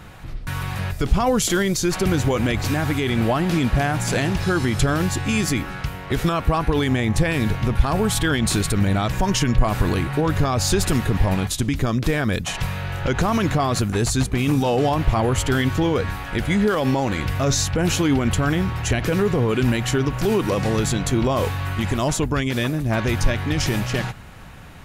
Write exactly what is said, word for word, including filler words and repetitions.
The power steering system is what makes navigating winding paths and curvy turns easy. If not properly maintained, the power steering system may not function properly or cause system components to become damaged. A common cause of this is being low on power steering fluid. If you hear a moaning, especially when turning, check under the hood and make sure the fluid level isn't too low. You can also bring it in and have a technician check